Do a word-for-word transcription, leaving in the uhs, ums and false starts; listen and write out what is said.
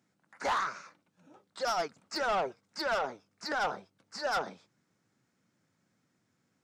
Die! Die! Die! Die! Die! Die!